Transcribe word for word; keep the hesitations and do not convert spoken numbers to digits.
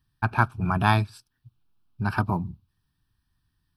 ทักผมมาได้นะครับผม